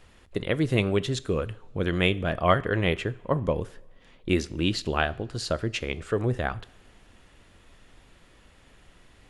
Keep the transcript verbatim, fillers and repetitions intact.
then everything which is good, whether made by art or nature, or both, is least liable to suffer change from without.